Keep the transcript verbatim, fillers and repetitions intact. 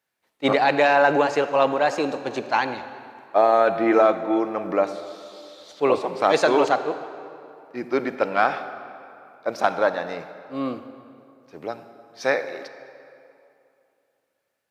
Tidak ada lagu hasil kolaborasi untuk penciptaannya? Uh, di lagu enam belas nol satu itu di tengah kan Sandra nyanyi. Hmm. Saya bilang, saya